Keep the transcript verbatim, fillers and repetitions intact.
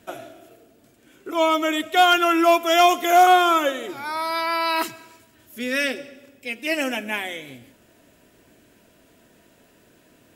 Los americanos lo peor que hay. Ah, Fidel, que tiene una nave.